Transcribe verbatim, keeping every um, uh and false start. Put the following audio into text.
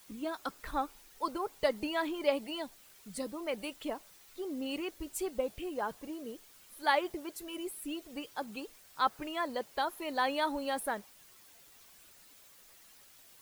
ਦੀਆਂ ਅੱਖਾਂ ਉਦੋਂ ਟੱਡੀਆਂ ਹੀ ਰਹਿ ਗਈਆਂ ਜਦੋਂ ਮੈਂ ਦੇਖਿਆ ਕੀ ਮੇਰੇ ਪਿੱਛੇ ਬੈਠੇ ਯਾਤਰੀ ਨੇ ਫ਼ਲਾਈਟ ਵਿੱਚ ਮੇਰੀ ਸੀਟ ਦੇ ਅੱਗੇ ਆਪਣੀਆਂ ਲੱਤਾਂ ਫੈਲਾਈਆਂ ਹੋਈਆਂ ਸਨ।